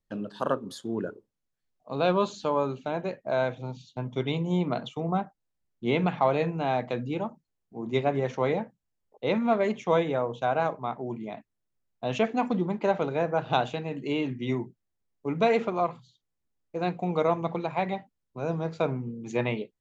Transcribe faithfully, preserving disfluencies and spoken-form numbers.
عشان نتحرك بسهولة. والله بص، هو الفنادق آه، في سانتوريني مقسومة، يا إما حوالين آه، كالديرا، ودي غالية شوية، يا إما بعيد شوية وسعرها معقول يعني. أنا شايف ناخد يومين كده في الغابة عشان الإيه الفيو، والباقي في الأرخص. كده نكون جربنا كل حاجة من غير ما نكسر الميزانية.